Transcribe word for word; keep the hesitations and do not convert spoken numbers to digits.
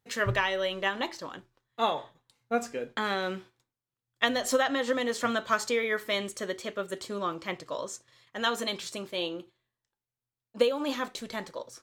picture of a guy laying down next to one. Oh, that's good. Um, and that so that measurement is from the posterior fins to the tip of the two long tentacles. And that was an interesting thing. They only have two tentacles.